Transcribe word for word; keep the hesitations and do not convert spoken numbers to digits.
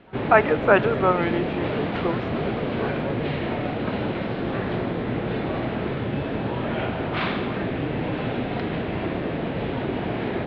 I guess I just don't really feel close to the people.